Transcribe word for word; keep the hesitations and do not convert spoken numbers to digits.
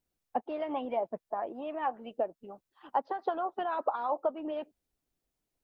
अकेला नहीं रह सकता, ये मैं एग्री करती हूँ। अच्छा चलो फिर आप आओ कभी मेरे